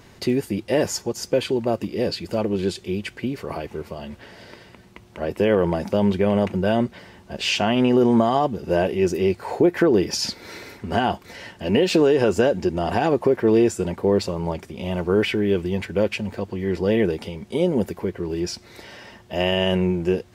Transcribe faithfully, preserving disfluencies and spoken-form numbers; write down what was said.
Tooth, the S. What's special about the S? You thought it was just H P for Hyperfine. Right there where my thumb's going up and down. That shiny little knob, that is a quick release. Now, initially, Hazette did not have a quick release. Then, of course, on like the anniversary of the introduction a couple years later, they came in with the quick release. And